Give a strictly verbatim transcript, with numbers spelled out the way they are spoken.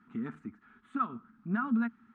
Okay, F six. So now black